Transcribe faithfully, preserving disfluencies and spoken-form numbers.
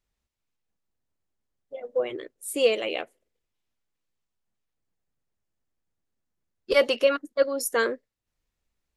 Qué buena. Sí, el I A F. ¿Y a ti qué más te gusta?